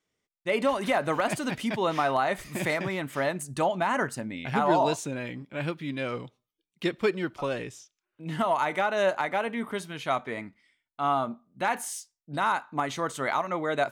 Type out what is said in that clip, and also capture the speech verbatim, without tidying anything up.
They don't, yeah, the rest of the people in my life, family and friends, don't matter to me. I hope you're all. listening, and I hope you know. Get put in your place. No, I gotta, I gotta do Christmas shopping. Um, that's not my short story. I don't know where that